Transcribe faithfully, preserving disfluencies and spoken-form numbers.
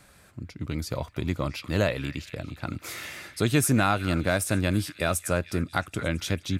und übrigens ja auch billiger und schneller erledigt werden kann. Solche Szenarien geistern ja nicht erst seit dem aktuellen Chat G